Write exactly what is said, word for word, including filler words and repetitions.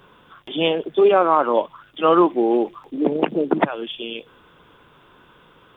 အရင်အစိုးရကတော့ကျွန်တော်တို့ကိုဒီလိုမျိုးဖွဲ့စည်းထားလို့ရှိရင်